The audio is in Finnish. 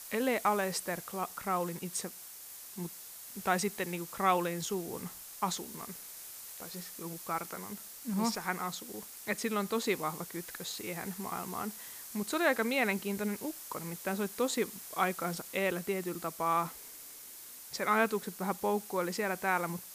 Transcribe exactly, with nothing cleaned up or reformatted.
ellei Aleister Crowleyn itse, mut, tai sitten niinku Crowleyn suvun asunnon, tai siis joku kartanon, Oho. missä hän asuu. Et sillä on tosi vahva kytkös siihen maailmaan. Mutta se oli aika mielenkiintoinen ukko, nimittäin se oli tosi aikaansa eellä tietyllä tapaa. Sen ajatukset vähän poukkuili siellä täällä, mutta